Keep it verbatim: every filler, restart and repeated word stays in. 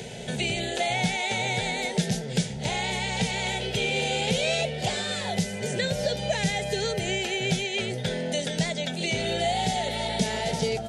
feeling. And it comes, it's no surprise to me. This magic feeling, magic